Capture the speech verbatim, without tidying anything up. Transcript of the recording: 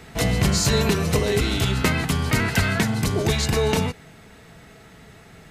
Sing and play, waste no